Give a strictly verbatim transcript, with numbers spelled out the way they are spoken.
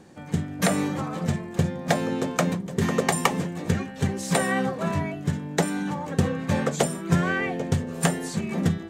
You can sail away on a boat that you might fancy.